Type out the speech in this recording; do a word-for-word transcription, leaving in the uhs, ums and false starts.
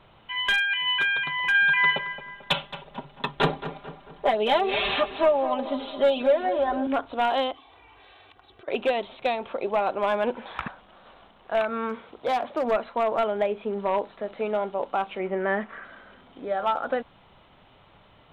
There we go. That's all I wanted to see, really. Um, that's about it. It's pretty good. It's going pretty well at the moment. Um, yeah, it still works quite well on eighteen volts. There are two nine volt batteries in there. Yeah, I don't.